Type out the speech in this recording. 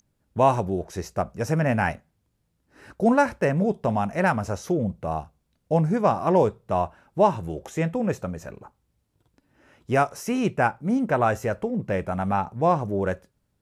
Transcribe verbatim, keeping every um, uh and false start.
vahvuuksista ja se menee näin. Kun lähtee muuttamaan elämänsä suuntaa, on hyvä aloittaa vahvuuksien tunnistamisella. Ja siitä, minkälaisia tunteita nämä vahvuudet